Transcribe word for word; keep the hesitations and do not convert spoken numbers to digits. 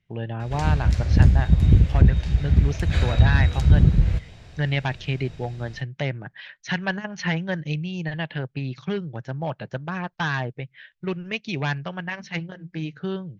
เลยนะว่าหลังจากฉันน่ะพอนึกนึกรู้สึกตัวได้เพราะเงินเงินในบัตรเครดิตวงเงินฉันเต็มอะฉันมานั่งใช้เงินไอ้หนี้นั้นน่ะเธอปีครึ่งกว่าจะหมดอะจะบ้าตายไปลุ้นไม่กี่วันต้องมานั่งใช้เงินปีครึ่ง